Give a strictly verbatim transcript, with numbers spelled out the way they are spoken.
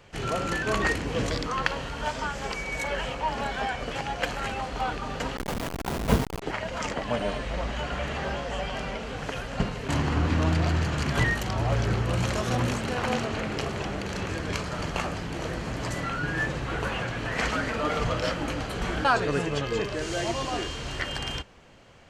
Abi.